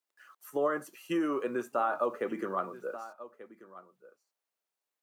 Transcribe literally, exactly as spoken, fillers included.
Florence Pugh in this thought, okay, we can run with this. Okay, we can run with this.